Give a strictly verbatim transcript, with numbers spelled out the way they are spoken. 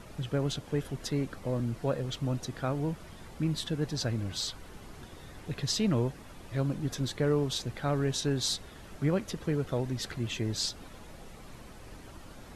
as well as a playful take on what else Monte Carlo means to the designers. The casino, Helmut Newton's girls, the car races, we like to play with all these cliches.